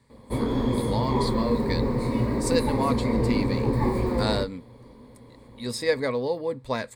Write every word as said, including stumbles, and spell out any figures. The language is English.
long smoke and sitting and watching the T V. Um, you'll see I've got a little wood platform